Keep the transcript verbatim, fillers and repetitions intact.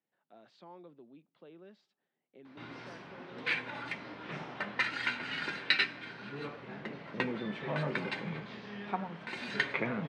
uh, Song of the Week playlist and MIDI track playlist. 다 먹었어.